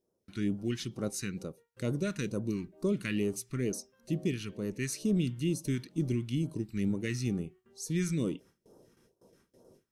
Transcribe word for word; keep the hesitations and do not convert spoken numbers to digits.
то и больше процентов. Когда-то это был только Алиэкспресс, теперь же по этой схеме действуют и другие крупные магазины. Связной.